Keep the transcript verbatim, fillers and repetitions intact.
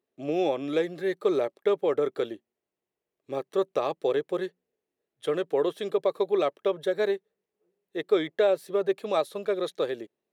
ମୁଁ ଅନ୍‌ଲାଇନ୍‌ରେ ଏକ ଲ୍ୟାପ୍‌ଟପ୍ ଅର୍ଡର କଲି, ମାତ୍ର ତା' ପରେ ପରେ ଜଣେ ପଡ଼ୋଶୀଙ୍କ ପାଖକୁ ଲାପ୍‌ଟପ୍ ଜାଗାରେ ଏକ ଇଟା ଆସିବା ଦେଖି ମୁଁ ଆଶଙ୍କାଗ୍ରସ୍ତ ହେଲି।